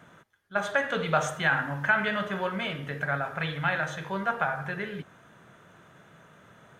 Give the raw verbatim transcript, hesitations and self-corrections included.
L'aspetto di Bastiano cambia notevolmente tra la prima e la seconda parte del libro.